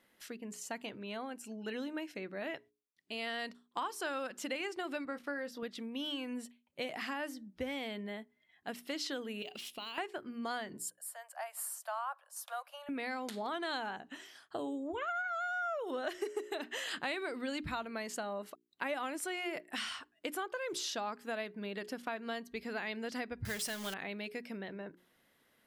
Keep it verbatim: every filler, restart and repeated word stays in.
freaking second meal. It's literally my favorite. And also, today is November first, which means it has been officially five months since I stopped smoking marijuana. Oh, wow! I am really proud of myself. I honestly, it's not that I'm shocked that I've made it to five months because I'm the type of person when I make a commitment,